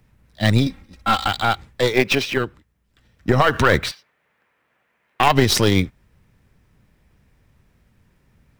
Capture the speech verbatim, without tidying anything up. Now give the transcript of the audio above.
And he, uh, uh, it just, your, your heart breaks. Obviously,